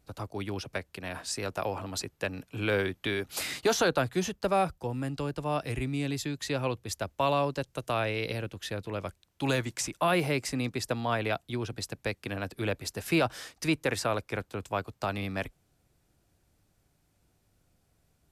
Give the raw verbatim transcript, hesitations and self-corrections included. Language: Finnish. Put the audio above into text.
Taku Juuso Pekkinen ja sieltä ohjelma sitten löytyy. Jos on jotain kysyttävää, kommentoitavaa, erimielisyyksiä, haluat pistää palautetta tai ehdotuksia tuleva, tuleviksi aiheiksi, niin pistä mailia juuso piste pekkinen ät yle piste fi. Twitterissä allekirjoittanut vaikuttaa nimimerkki